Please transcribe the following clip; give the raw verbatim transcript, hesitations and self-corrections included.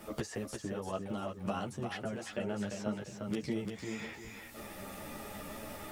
besetzt wieder worden. Ein wahnsinnig schnelles Rennen. Es sind wirklich